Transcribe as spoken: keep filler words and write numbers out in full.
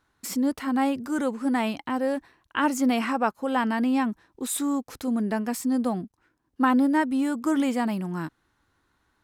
गासिनो थानाय गोरोबहोनाय आरो आर्जिनाय हाबाखौ लानानै आं उसु खुथु मोनदांगासिनो दं, मानोना बेयो गोरलै जानाय नङा।